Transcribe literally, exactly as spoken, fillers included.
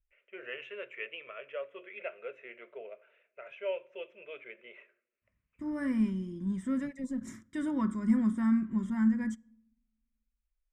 就人生的决定嘛，你只要做对一两个其实就够了，哪需要做这么多决定？对，你说这个就是就是我昨天我虽然我虽然这个